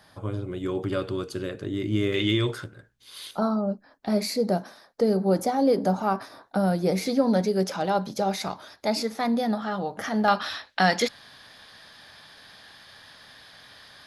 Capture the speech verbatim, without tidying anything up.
或者什么油比较多之类的，也也也有可能。哦，哎，是的，对，我家里的话，呃，也是用的这个调料比较少，但是饭店的话，我看到，呃，这